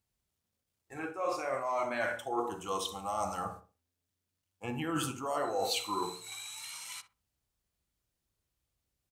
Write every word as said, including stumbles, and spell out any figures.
And it does have an automatic torque adjustment on there. And here's the drywall screw.